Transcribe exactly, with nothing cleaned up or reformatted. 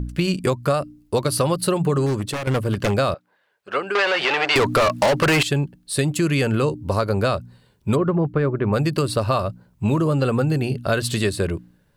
P యొక్క ఒక సంవత్సరం పొడవు విచారణ ఫలితంగా రెండువేల ఎనిమిది యొక్క ఆపరేషన్ సెంచూరియన్లో భాగంగా నూట ముప్పై ఒకటి మందితో సహా మూడు వందల మందిని అరెస్టు చేశారు.